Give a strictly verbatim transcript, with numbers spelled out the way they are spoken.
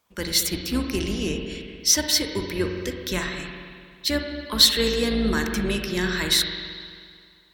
परिस्थितियों के लिए सबसे उपयुक्त क्या है? जब ऑस्ट्रेलियन माध्यमिक या हाई